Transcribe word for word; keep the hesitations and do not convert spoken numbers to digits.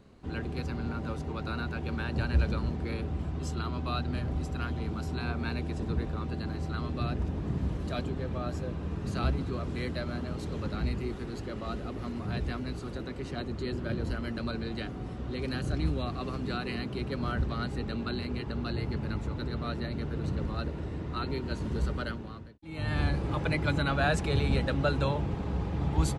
लड़के से मिलना था, उसको बताना था कि मैं जाने लगा हूँ कि इस्लामाबाद में इस तरह का मसला है, मैंने किसी दूसरे काम से जाना है इस्लामाबाद चाचू के पास। सारी जो अपडेट है मैंने उसको बतानी थी। फिर उसके बाद अब हम आए थे, हमने सोचा था कि शायद चेज़ वैल्यू से हमें डंबल मिल जाए, लेकिन ऐसा नहीं हुआ। अब हम जा रहे हैं के के मार्ट, वहाँ से डंबल लेंगे, डंबल लेके फिर हम शौकत के पास जाएंगे। फिर उसके बाद आगे का जो सफ़र है वहाँ पे अपने कज़न अवैस के लिए ये डंबल दो, उस